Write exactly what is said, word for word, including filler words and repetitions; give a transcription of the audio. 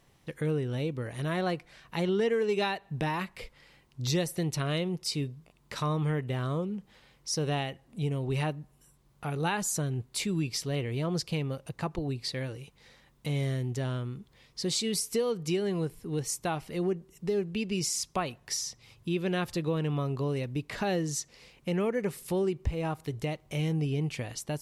the early labor. And I like, I literally got back just in time to calm her down so that, you know, we had our last son two weeks later. He almost came a, a couple weeks early. And um, so she was still dealing with, with stuff. It would there would be these spikes even after going to Mongolia, because in order to fully pay off the debt and the interest, that's